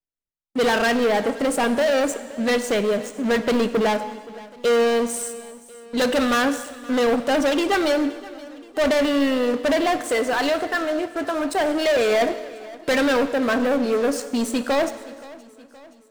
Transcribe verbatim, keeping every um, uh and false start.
de la realidad estresante es ver series, ver películas. Es lo que más me gusta hacer y también por el, por el acceso. Algo que también disfruto mucho es leer, pero me gustan más los libros físicos.